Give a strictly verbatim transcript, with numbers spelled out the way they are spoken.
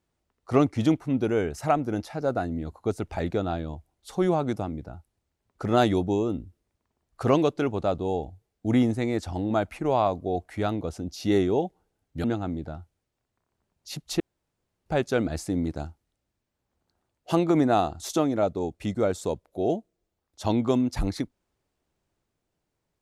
그런 귀중품들을 사람들은 찾아다니며 그것을 발견하여 소유하기도 합니다. 그러나 욥은 그런 것들보다도 우리 인생에 정말 필요하고 귀한 것은 지혜요 명명합니다. 십칠, 십팔 절 말씀입니다. 황금이나 수정이라도 비교할 수 없고 정금 장식